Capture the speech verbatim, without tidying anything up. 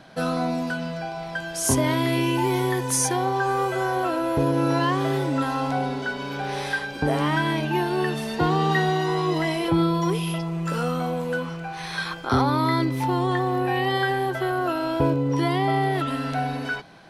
Don't say it's over, I know that you're far away, but we go on forever better.